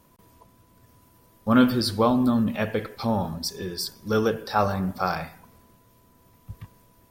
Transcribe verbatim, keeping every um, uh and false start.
One of his well-known epic poems is "Lillit Tal Heng Fai".